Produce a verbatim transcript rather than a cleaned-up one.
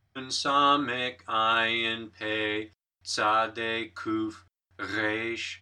Samek Ayin Pei Tzadei Kuf Reish